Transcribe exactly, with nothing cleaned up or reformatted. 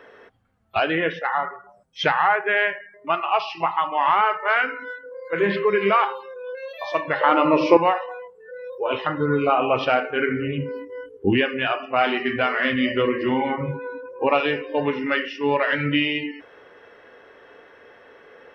هذه هي السعادة. سعادة من أصبح معافا فليشكر الله. أصبح أنا من الصبح والحمد لله الله ساترني ويمي أطفالي قدام عيني يدرجون ورغيف خبز ميسور عندي